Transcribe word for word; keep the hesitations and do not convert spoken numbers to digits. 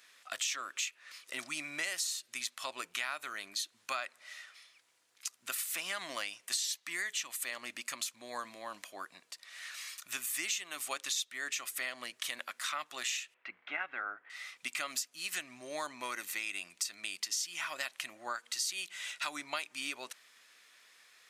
a church. And we miss these public gatherings, but the family, the spiritual family, becomes more and more important. The vision of what the spiritual family can accomplish together becomes even more motivating to me, to see how that can work, to see how we might be able to